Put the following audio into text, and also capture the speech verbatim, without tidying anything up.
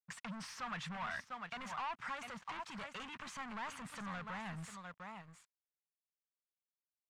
and so much more. So much and more. It's all priced and at fifty to eighty percent less than similar brands. Similar brands.